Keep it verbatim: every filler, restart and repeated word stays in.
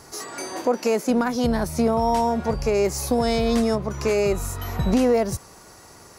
Porque es imaginación, porque es sueño, porque es diversión.